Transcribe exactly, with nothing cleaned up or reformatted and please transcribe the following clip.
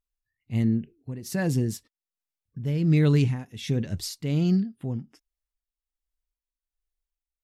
And what it says is they merely ha- should abstain from